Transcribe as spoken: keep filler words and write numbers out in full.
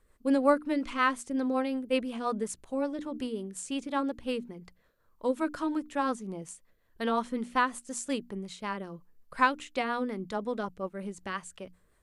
When the workmen passed in the morning, they beheld this poor little being seated on the pavement, overcome with drowsiness, and often fast asleep in the shadow, crouched down and doubled up over his basket.